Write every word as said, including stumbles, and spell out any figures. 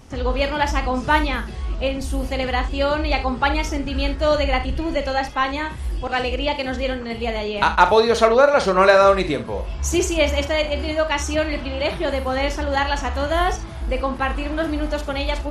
El Gobierno las acompaña en su celebración y acompaña el sentimiento de gratitud de toda España por la alegría que nos dieron en el día de ayer. ¿Ha, ha podido saludarlas o no le ha dado ni tiempo? Sí, sí, he tenido ocasión, el privilegio de poder saludarlas a todas, de compartir unos minutos con ellas